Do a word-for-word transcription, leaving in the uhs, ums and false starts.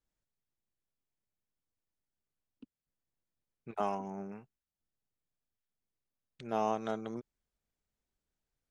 No, no, no, no.